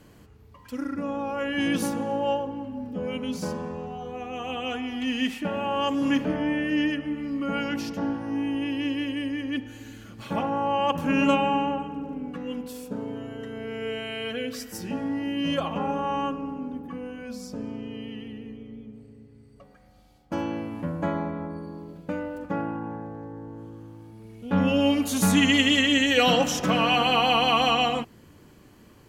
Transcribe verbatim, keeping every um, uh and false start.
Drei Sonnen sah ich am Himmel stehen, hab lang und fest sie angesehen. Und sie aufstand